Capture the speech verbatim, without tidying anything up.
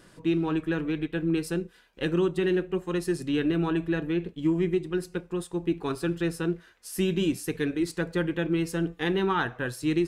protein molecular weight determination, एग्रोजेन electrophoresis DNA molecular weight, UV visible spectroscopy concentration, CD secondary structure determination, NMR tertiary